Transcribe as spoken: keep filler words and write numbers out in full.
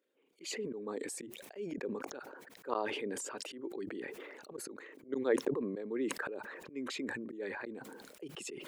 ꯏꯁꯩ ꯅꯣꯡꯃꯥꯏ ꯑꯁꯤ ꯑꯩꯒꯤꯗꯃꯛꯇ ꯀꯥ ꯍꯦꯟꯅ ꯁꯥꯊꯤꯕ ꯑꯣꯏꯕ ꯌꯥꯏ ꯑꯃꯁꯨꯡ ꯅꯨꯡꯉꯥꯏꯇꯕ ꯃꯦꯃꯣꯔꯤ ꯈꯔ ꯅꯤꯡꯁꯤꯡꯍꯟꯕ ꯌꯥꯏ ꯍꯥꯏꯅ ꯑꯩ ꯀꯤꯖꯩ꯫